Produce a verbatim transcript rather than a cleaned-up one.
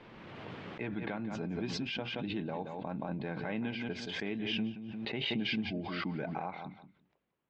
Er begann seine wissenschaftliche Laufbahn an der Rheinisch-Westfälischen Technischen Hochschule Aachen.